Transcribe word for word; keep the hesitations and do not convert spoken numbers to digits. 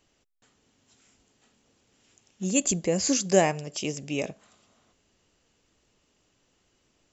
я тебя осуждаю в ночи сбер